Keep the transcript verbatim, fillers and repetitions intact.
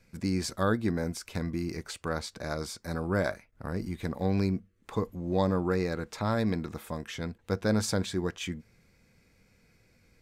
these arguments can be expressed as an array. All right, you can only put one array at a time into the function, but then essentially what you